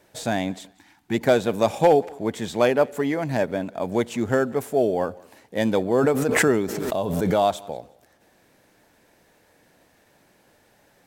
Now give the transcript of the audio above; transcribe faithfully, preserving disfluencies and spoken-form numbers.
saints, because of the hope which is laid up for you in heaven, of which you heard before in the word of the truth of the gospel.